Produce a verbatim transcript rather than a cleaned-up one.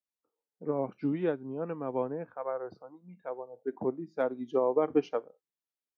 راهجویی از میان موانع خبررسانی می‌تواند به‌کلی سرگیجه‌آور بشود.